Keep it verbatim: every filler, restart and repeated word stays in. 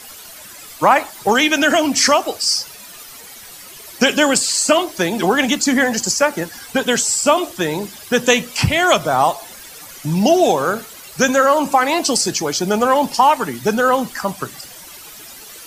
right? Or even their own troubles. There, there was something that we're going to get to here in just a second, that there's something that they care about more than their own financial situation, than their own poverty, than their own comfort.